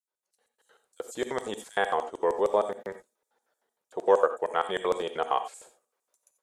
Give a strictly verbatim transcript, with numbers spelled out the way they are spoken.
The few women he found who were willing to work were not nearly enough.